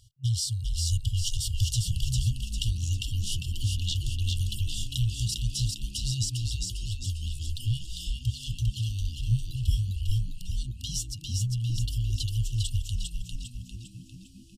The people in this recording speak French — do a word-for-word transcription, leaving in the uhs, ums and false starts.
Piste, piste, piste,